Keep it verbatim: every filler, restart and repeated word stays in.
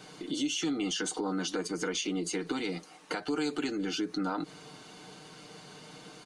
еще меньше склонны ждать возвращения территории, которая принадлежит нам.